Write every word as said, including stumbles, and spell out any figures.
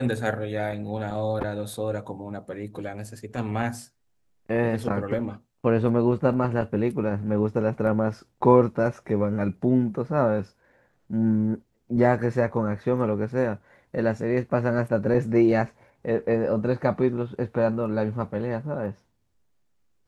desarrollar en una hora, dos horas como una película, necesitan más. Ese es su Exacto. problema. Por eso me gustan más las películas, me gustan las tramas cortas que van al punto, ¿sabes? Mm, ya que sea con acción o lo que sea. En las series pasan hasta tres días eh, eh, o tres capítulos esperando la misma pelea, ¿sabes?